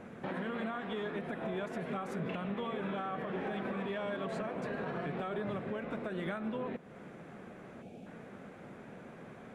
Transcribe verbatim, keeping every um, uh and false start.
Primero que nada, que esta actividad se está asentando en la Facultad de Ingeniería de la U S A Ch, está abriendo las puertas, está llegando.